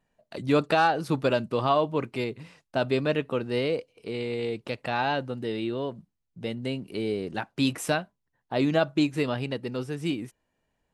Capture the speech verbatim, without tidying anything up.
Yo acá súper antojado porque también me recordé eh, que acá donde vivo venden eh, la pizza. Hay una pizza, imagínate, no sé si